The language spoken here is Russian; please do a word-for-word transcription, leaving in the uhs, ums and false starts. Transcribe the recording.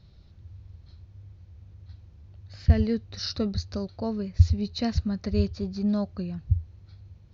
салют ты что бестолковый свеча смотреть одинокая